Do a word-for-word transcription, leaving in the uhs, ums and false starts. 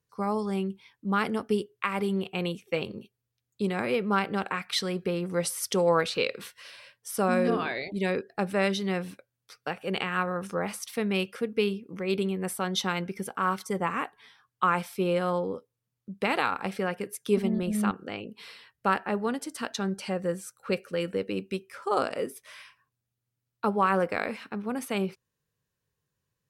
scrolling might not be adding anything. You know, it might not actually be restorative. So, no. you know, a version of like an hour of rest for me could be reading in the sunshine, because after that I feel better. I feel like it's given mm-hmm. me something. But I wanted to touch on tethers quickly, Libby, because a while ago, I want to say